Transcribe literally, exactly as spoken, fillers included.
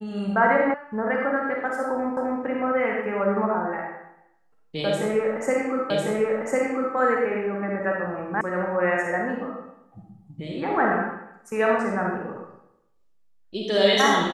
y varios, no recuerdo qué pasó con un, con un primo de él que volvimos a hablar. Entonces Sí, él se disculpó, sí, se, se disculpó de que dijo que me trató muy mal, podemos volver a ser amigos. Y ya sí. bueno, sigamos siendo amigos. Y todavía son Ah,